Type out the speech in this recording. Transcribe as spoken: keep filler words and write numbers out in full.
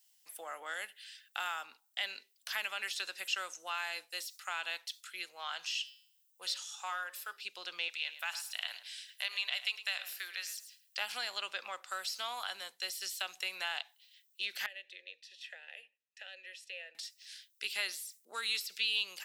forward, um, and kind of understood the picture of why this product pre-launch was hard for people to maybe invest in. I mean, I think that food is definitely a little bit more personal, and that this is something that you kind of do need to try to understand, because we're used to being